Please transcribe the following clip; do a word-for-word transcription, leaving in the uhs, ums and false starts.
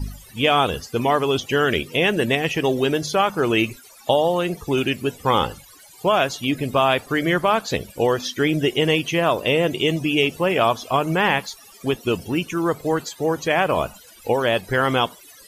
Giannis, The Marvelous Journey, and the National Women's Soccer League, all included with Prime. Plus, you can buy Premier Boxing or stream the N H L and N B A playoffs on Max with the Bleacher Report Sports add-on, or add Paramount